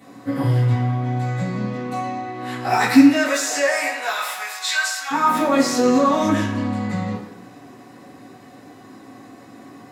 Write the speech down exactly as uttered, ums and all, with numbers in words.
I can never say enough with just my voice alone.